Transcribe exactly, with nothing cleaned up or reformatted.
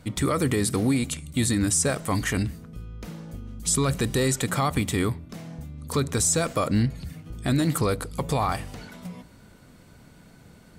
to other days of the week using the Set function. Select the days to copy to, click the Set button, and then click Apply.